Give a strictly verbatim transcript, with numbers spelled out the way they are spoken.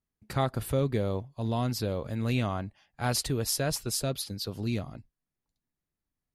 Cacafogo, Alonso, and Leon as to assess the substance of Leon.